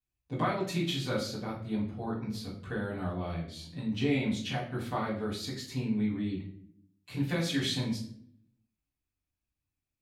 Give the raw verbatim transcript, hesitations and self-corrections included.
The Bible teaches us about the importance of prayer in our lives. In James chapter five, verse sixteen, we read, "Confess your sins